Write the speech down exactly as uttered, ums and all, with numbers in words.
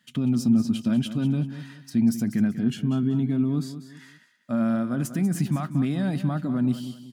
Strände, sondern so Steinstrände. Deswegen ist da generell schon mal weniger los. Äh, weil das Ding ist, ich mag Meer, ich mag aber nicht